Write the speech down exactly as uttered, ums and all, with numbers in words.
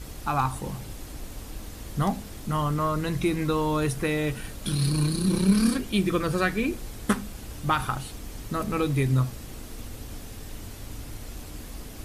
abajo. ¿No? No, no, no entiendo este... Y cuando estás aquí, bajas. No, no lo entiendo.